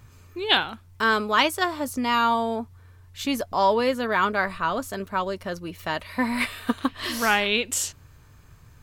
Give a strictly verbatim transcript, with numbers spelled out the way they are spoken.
Yeah. Um, Liza has now... She's always around our house, and probably because we fed her. Right.